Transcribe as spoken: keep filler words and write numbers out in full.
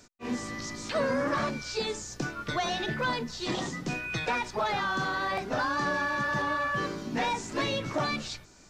Crunches when it crunches. That's why I love Nestle Crunch.